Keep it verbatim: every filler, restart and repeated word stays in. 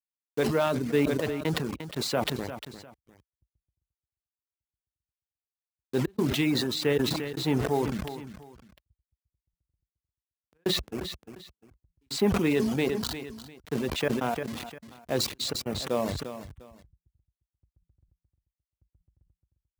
but rather be attentive to suffering. The little Jesus says is important. Firstly, he simply admits to the charge as the Son of God.